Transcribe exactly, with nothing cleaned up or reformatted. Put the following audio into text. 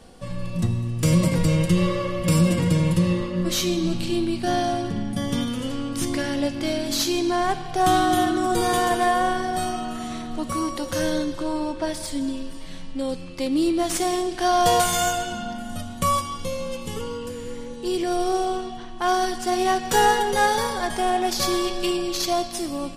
もしも君が疲れてしまったのなら僕と観光バスに乗ってみませんか。色鮮やかな新しいシャツを